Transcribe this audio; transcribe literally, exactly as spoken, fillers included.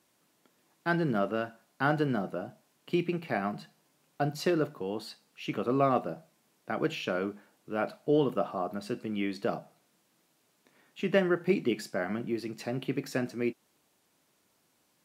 and another, and another, keeping count until, of course, she got a lather. That would show that all of the hardness had been used up. She'd then repeat the experiment using ten cubic centimeters